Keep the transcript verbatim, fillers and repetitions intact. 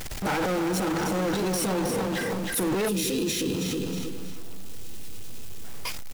达到你想达到的这个效果，总归要试一试。